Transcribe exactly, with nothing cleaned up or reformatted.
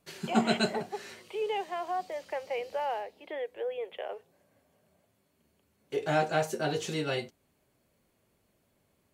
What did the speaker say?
Yeah. Do you know how hard those campaigns are? You did a brilliant job. It, I, I, I literally, like,